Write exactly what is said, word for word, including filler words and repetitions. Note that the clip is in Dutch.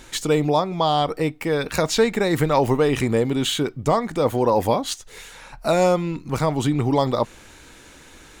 extreem lang, maar ik uh, ga het zeker even in overweging nemen. Dus uh, dank daarvoor alvast. Um, we gaan wel zien hoe lang de